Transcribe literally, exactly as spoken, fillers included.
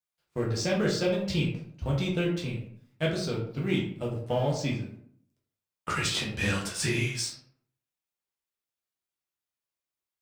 for December seventeenth, twenty thirteen, episode three of the fall season. Christian Bale disease.